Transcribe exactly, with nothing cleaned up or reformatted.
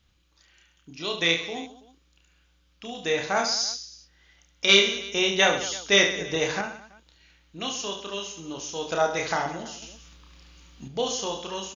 Yo dejo, tú dejas, él, ella, usted deja, nosotros, nosotras dejamos, vosotros,